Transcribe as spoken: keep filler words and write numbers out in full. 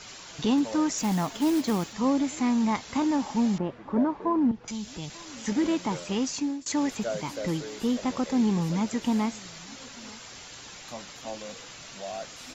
幻冬者の見城徹さんが他の本でこの本について優れた青春小説だと言っていたことにもうなずけます。